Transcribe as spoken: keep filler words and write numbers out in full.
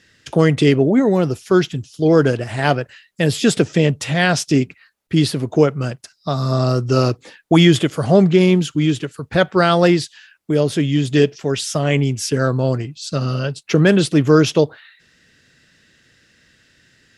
scoring table. We were one of the first in Florida to have it, and it's just a fantastic piece of equipment. Uh, the we used it for home games. We used it for pep rallies. We also used it for signing ceremonies. Uh, it's tremendously versatile.